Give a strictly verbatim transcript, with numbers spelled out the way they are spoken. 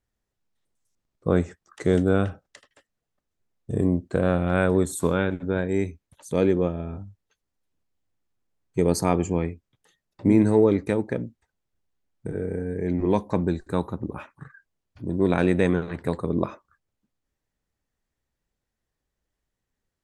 طيب كده، انت عاوز سؤال بقى ايه؟ سؤال يبقى يبقى صعب شوية. مين هو الكوكب آه، الملقب بالكوكب الأحمر؟ بنقول عليه دايما الكوكب الأحمر.